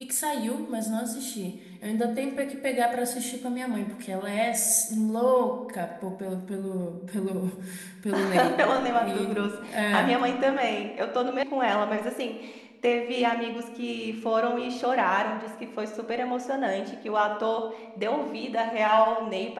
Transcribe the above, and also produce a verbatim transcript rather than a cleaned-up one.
que saiu, mas não assisti. Eu ainda tenho que pegar pra assistir com a minha mãe, porque ela é louca pô, pelo, pelo, pelo, pelo Ney. Pelo Ney Matogrosso. É. A minha mãe também. Eu tô no meio com ela, mas assim, teve amigos que foram e choraram, disse que foi super emocionante, que o ator deu vida real ao Ney,